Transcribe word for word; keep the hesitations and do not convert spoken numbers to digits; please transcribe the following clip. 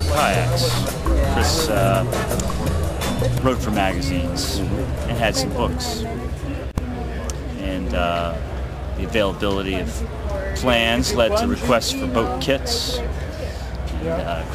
kayaks. Chris uh, wrote for magazines and had some books. And uh, the availability of plans led to requests for boat kits. And, uh,